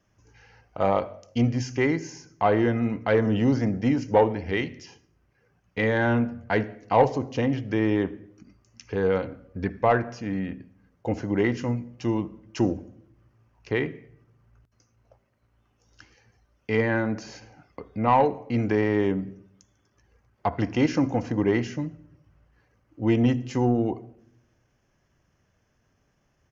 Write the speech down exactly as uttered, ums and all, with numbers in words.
Uh, in this case, I am, I am using this body height, and I also changed the, uh, the party configuration to two, okay? And now in the application configuration, we need to